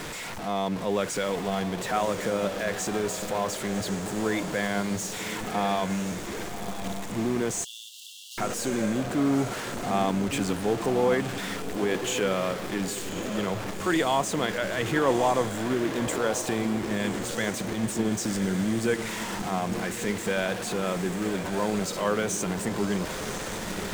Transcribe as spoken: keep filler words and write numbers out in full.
Um, Alexa outlined Metallica, Exodus, Phosphine, some great bands. Um, Luna Hatsune Miku, um, which is a Vocaloid, which uh, is, you know, pretty awesome. I, I hear a lot of really interesting and expansive influences in their music. Um, I think that uh, they've really grown as artists, and I think we're going to